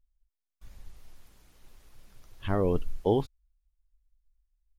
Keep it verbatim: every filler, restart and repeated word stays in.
Harold also